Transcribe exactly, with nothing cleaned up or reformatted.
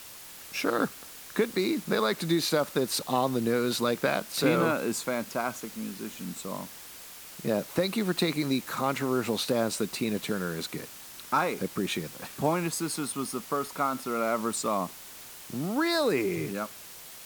Sure. Could be. They like to do stuff that's on the nose like that. So. Tina is a fantastic musician, so... Yeah, thank you for taking the controversial stance that Tina Turner is good. I, I appreciate that. Pointer Sisters was the first concert I ever saw. Really? Yep.